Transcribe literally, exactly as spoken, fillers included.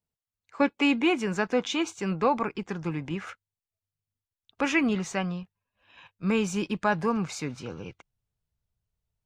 Хоть ты и беден, зато честен, добр и трудолюбив. Поженились они. Мэйзи и по дому все делает.